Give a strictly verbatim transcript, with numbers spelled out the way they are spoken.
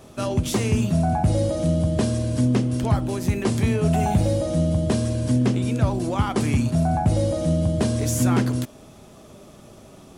O G, Park Boys in the building. You know who I be. It's Soccer.